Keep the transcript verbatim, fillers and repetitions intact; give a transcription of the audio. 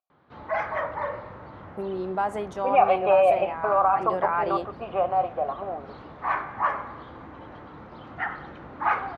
Quindi in base ai giorni, in base a, esplorato agli orari. Tutti i generi della musica.